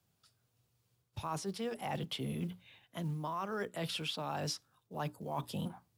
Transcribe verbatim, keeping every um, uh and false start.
positive attitude, and moderate exercise like walking.